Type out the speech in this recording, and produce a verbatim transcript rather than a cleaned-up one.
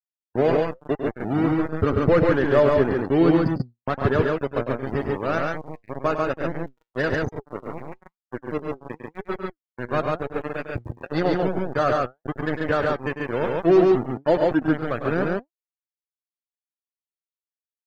transporte legal de leitores, material de propaganda regular, basicamente essa em algum caso, do credenciado anterior, ou ao do Instagram,